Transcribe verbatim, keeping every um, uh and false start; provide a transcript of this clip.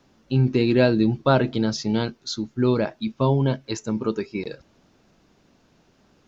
integral de un parque nacional, su flora y fauna están protegidas.